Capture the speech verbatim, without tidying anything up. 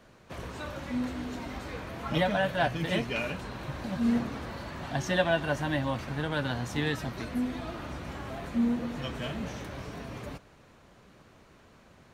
Mira para atrás, ¿eh? Hacela para atrás, Ames, vos. Hacela para atrás, así ve Sofía. Okay.